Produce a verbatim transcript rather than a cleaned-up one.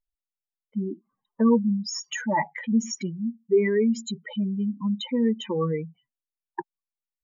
The album's track listing varies depending on territory.